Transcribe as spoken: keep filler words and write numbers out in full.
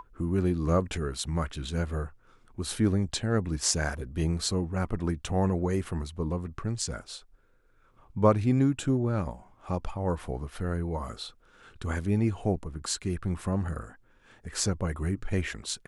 who really loved her as much as ever, was feeling terribly sad at being so rapidly torn away from his beloved princess. But he knew too well how powerful the fairy was to have any hope of escaping from her, except by great patience